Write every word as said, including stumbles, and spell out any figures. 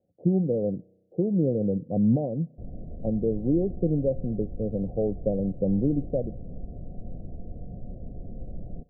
two million, two million a month on the real estate investment business and wholesaling. So I'm really excited.